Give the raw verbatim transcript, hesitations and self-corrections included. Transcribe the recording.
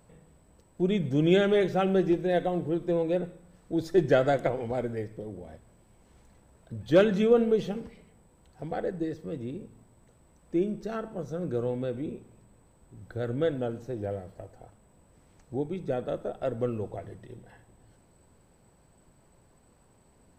पूरी दुनिया में एक साल में जितने अकाउंट खुलते होंगे ना, उससे ज्यादा काम हमारे देश में हुआ है। जल जीवन मिशन हमारे देश में जी तीन चार परसेंट घरों में भी घर में नल से जल आता था, वो भी ज्यादातर अर्बन लोकेलिटी में है।